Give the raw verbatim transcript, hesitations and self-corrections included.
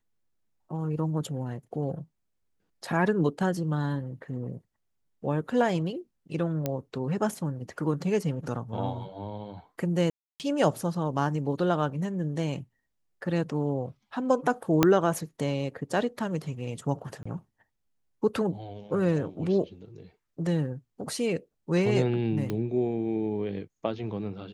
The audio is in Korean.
어, 이런 거 좋아했고, 잘은 못하지만 그 월클라이밍? 이런 것도 해봤었는데, 그건 되게 재밌더라고요. 어, 근데 힘이 없어서 많이 못 올라가긴 했는데, 그래도 한 번 딱 더 올라갔을 때 그 짜릿함이 되게 좋았거든요. 보통, 왜, 어, 뭐, 멋있습니다. 네. 네. 혹시 왜, 저는 네. 농구에 빠진 거는 사실